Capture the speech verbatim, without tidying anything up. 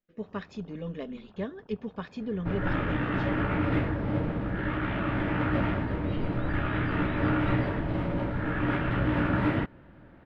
pour partie de l'angle américain et pour partie de l'angle britannique.